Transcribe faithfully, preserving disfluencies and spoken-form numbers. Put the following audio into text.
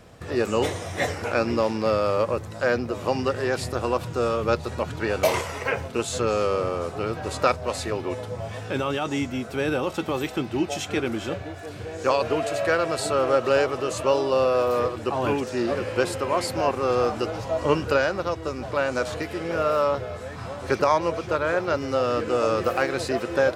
één nul. En dan uh, het einde van de eerste helft uh, werd het nog twee nul. Dus uh, de, de start was heel goed. En dan ja, die, die tweede helft, het was echt een doeltjeskermis, hè? Ja, doeltjeskermis. Uh, wij blijven dus wel uh, de ploeg die het beste was. Maar uh, de, hun trainer had een kleine herschikking uh, gedaan op het terrein. En uh, de, de agressiviteit